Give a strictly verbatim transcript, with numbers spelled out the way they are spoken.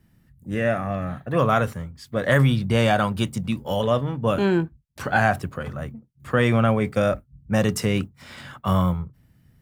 Yeah, uh, I do a lot of things, but every day I don't get to do all of them, but mm. pr- I have to pray. Like, pray when I wake up, meditate, um,